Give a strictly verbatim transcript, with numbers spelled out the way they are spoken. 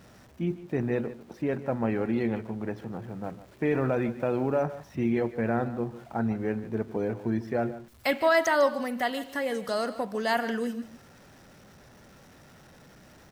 y tener cierta mayoría en el Congreso Nacional. Pero la dictadura sigue operando a nivel del Poder Judicial. El poeta, documentalista y educador popular Luis